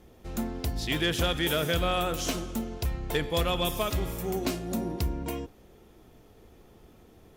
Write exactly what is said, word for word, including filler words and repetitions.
Se deixar virar relaxo, temporal apaga o fogo.